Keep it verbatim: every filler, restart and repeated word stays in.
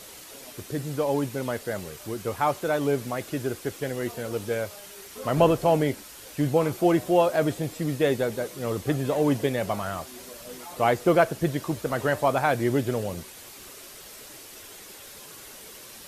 The pigeons have always been in my family. With the house that I lived, my kids are the fifth generation that lived there. My mother told me she was born in forty-four. Ever since she was there, that, that you know, the pigeons have always been there by my house. So I still got the pigeon coops that my grandfather had, the original ones.